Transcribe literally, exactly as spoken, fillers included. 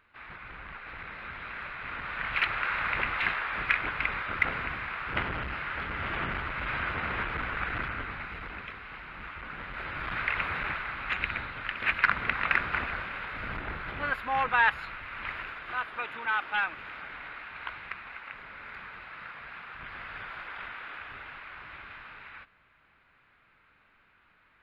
Small bass, that's about two and a half pounds.